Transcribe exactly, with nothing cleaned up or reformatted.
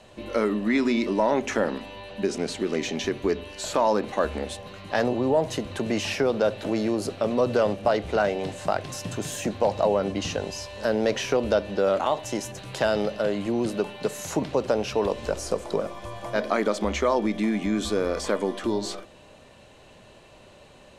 A really long-term business relationship with solid partners. And we wanted to be sure that we use a modern pipeline, in fact, to support our ambitions and make sure that the artist can uh, use the, the full potential of their software. At Eidos Montreal, we do use uh, several tools.